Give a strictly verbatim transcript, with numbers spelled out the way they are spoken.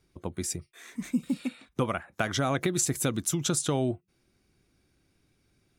Topisy. Dobre, takže ale keby ste chceli byť súčasťou